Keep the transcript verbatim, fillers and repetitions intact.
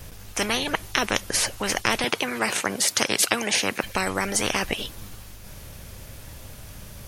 The name Abbots was added in reference to its ownership by Ramsey Abbey.